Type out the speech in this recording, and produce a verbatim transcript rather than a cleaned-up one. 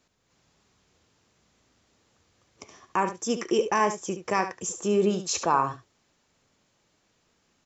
артик и asti ка истеричка